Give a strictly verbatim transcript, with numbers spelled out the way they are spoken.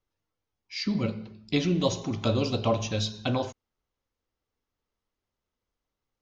Schubert és un dels portadors de torxes en el